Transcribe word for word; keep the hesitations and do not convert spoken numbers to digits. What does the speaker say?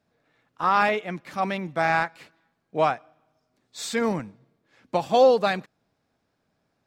I am coming back, what? Soon. Behold, I am